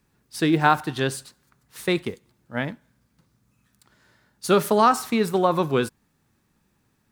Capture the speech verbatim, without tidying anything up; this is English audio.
So you have to just fake it, right? So if philosophy is the love of wisdom,